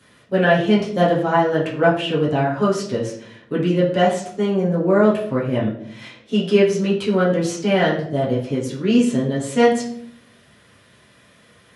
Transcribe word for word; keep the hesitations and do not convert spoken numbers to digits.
When I hint that a violent rupture with our hostess would be the best thing in the world for him, he gives me to understand that if his reason assents